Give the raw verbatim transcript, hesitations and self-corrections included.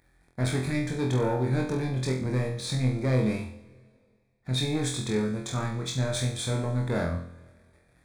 As we came to the door, we heard the lunatic within singing gaily, as he used to do in the time which now seems so long ago.